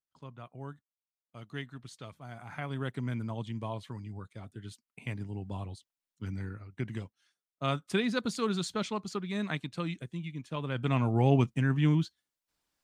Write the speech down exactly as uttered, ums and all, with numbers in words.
club dot org. A great group of stuff. I, I highly recommend the Nalgene bottles for when you work out. They're just handy little bottles, and they're uh, good to go. Uh, today's episode is a special episode again. I can tell you, I think you can tell that I've been on a roll with interviews